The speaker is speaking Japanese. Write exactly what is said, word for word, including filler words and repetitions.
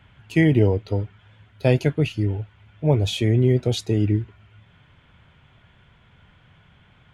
給料と退去費を主な収入としている